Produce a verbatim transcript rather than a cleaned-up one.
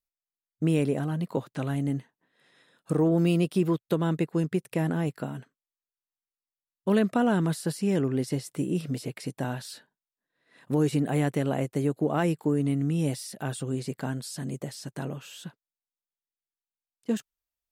Mielialani kohtalainen, ruumiini kivuttomampi kuin pitkään aikaan. Olen palaamassa sielullisesti ihmiseksi taas. Voisin ajatella, että joku aikuinen mies asuisi kanssani tässä talossa. Jos